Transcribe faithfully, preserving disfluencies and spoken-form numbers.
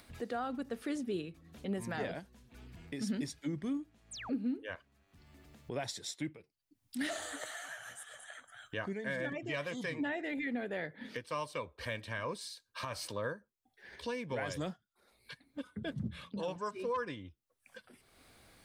The dog with the frisbee in his mouth. Yeah. Is, mm-hmm. is Ubu? Mm-hmm. Yeah. Well, that's just stupid. Yeah. And neither, the other thing. Neither here nor there. It's also Penthouse, Hustler, Playboy. Razna. Over forty.